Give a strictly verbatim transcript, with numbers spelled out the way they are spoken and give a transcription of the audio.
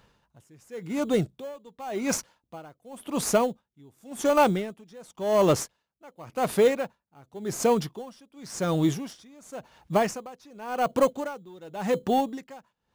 a ser seguido em todo o país para a construção e o funcionamento de escolas. Na quarta-feira, a Comissão de Constituição e Justiça vai sabatinar a Procuradora da República,